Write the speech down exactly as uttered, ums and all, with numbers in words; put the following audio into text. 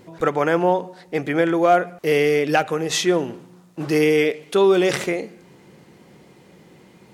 Proponemos, en primer lugar, eh, la conexión de todo el eje